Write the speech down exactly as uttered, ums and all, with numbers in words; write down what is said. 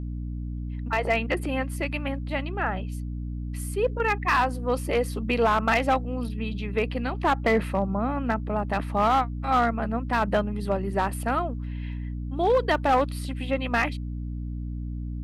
Mas ainda assim é do segmento de animais. Se por acaso você subir lá mais alguns vídeos e ver que não tá performando na plataforma, não tá dando visualização, muda para outros tipos de animais.